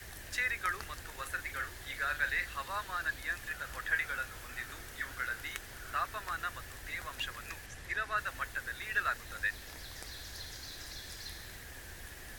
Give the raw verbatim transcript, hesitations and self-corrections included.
ಕಚೇರಿಗಳು ಮತ್ತು ವಸತಿಗಳು ಈಗಾಗಲೇ ಹವಾಮಾನ ನಿಯಂತ್ರಿತ ಕೊಠಡಿಗಳನ್ನು ಹೊಂದಿದ್ದು ಇವುಗಳಲ್ಲಿ ತಾಪಮಾನ ಮತ್ತು ತೇವಾಂಶವನ್ನು ಸ್ಥಿರವಾದ ಮಟ್ಟದಲ್ಲಿ ಇಡಲಾಗುತ್ತದೆ.